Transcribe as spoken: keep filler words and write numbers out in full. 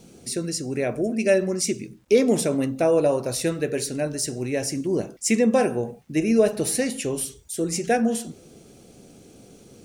de seguridad pública del municipio. Hemos aumentado la dotación de personal de seguridad sin duda. Sin embargo, debido a estos hechos, solicitamos